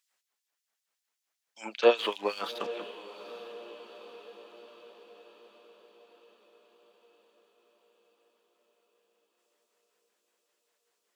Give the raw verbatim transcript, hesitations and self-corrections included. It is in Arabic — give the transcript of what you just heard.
ممتاز والله يا اسطى.